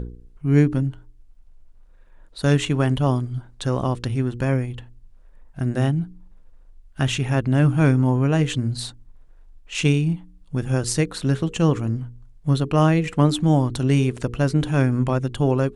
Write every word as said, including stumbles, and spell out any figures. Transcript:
Reuben. So she went on till after he was buried, and then, as she had no home or relations, she, with her six little children, was obliged once more to leave the pleasant home by the tall oak